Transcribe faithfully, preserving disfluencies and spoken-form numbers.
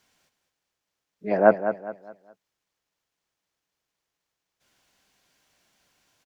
Yeah, that,